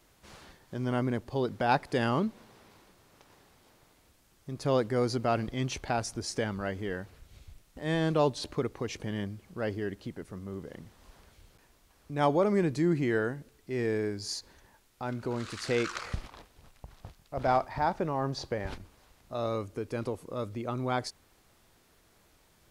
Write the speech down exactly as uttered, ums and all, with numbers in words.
And then I'm going to pull it back down until it goes about an inch past the stem right here. And I'll just put a push pin in right here to keep it from moving. Now what I'm going to do here is I'm going to take about half an arm span of the dental of the unwaxed